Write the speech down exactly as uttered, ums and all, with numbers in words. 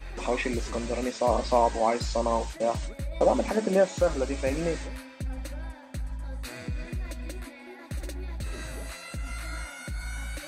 الحواوشي الاسكندراني صعب وعايز صنعه وبتاع، فبعمل الحاجات اللي هي السهله دي فاهمني.